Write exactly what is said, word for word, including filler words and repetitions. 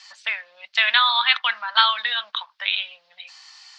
หนังสือ journal ให้คนมาเล่าเรื่องของตัวเองอะไร